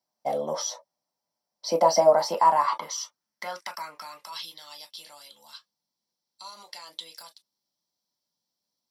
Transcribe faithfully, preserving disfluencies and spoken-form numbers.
Ellus. Sitä seurasi ärähdys, telttakankaan kahinaa ja kiroilua. Aamu kääntyi kat...